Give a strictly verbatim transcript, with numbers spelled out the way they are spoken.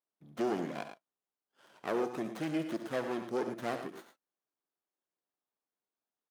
doing that. I will continue to cover important topics